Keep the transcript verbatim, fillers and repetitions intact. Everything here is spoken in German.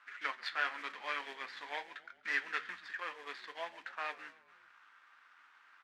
Ich will auch zweihundert Euro Restaurantgut, nee, hundertfünfzig Euro Restaurantguthaben.